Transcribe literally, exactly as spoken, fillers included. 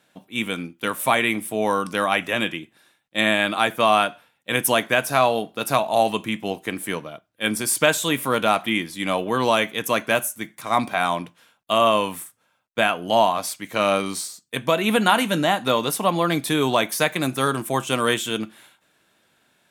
even. They're fighting for their identity. And I thought, and it's like, that's how, that's how all the people can feel that. And especially for adoptees, you know, we're like, it's like, that's the compound of that loss because, but even, not even that though, that's what I'm learning too, like second and third and fourth generation,